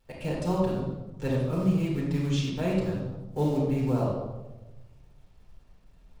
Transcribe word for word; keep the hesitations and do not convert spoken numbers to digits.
A cat told him that if only he would do as she bade him, all would be well.